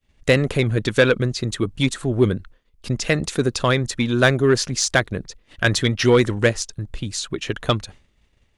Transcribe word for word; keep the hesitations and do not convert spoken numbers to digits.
Then came her development into a beautiful woman, content for the time to be languorously stagnant and to enjoy the rest and peace which had come to her.